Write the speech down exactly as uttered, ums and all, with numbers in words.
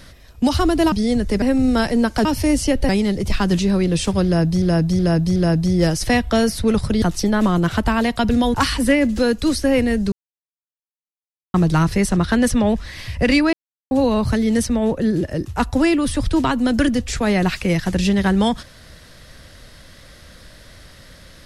محمد العبين تبهم ان قافاس يتبين الاتحاد الجهوي للشغل بلا بلا بلا بلا صفاقس والاخرين حاطين معنا حتى علاقه بالموضوع احزاب تساند محمد العفاس. ما خلينا نسمعوا الروايه هو خلينا نسمعوا الاقوال وسورتو بعد ما بردت شويه الحكايه خاطر جينيرالمون